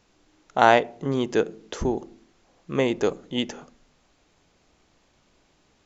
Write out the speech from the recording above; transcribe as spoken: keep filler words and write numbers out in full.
I need to make it